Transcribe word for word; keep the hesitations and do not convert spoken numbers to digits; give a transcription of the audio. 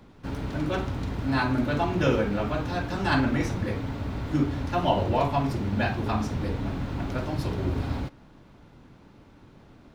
มันก็งานมันก็ต้องเดินแล้วก็ถ้าถ้างานมันไม่สำเร็จคือถ้าหมอบอกว่าความสมบูรณ์แบบคือความสำเร็จมันมันก็ต้องสมบูรณ์